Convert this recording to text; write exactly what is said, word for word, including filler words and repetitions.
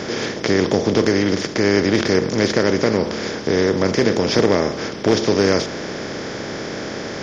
que el conjunto que dirige, que dirige Neska Garitano eh, mantiene, conserva puesto de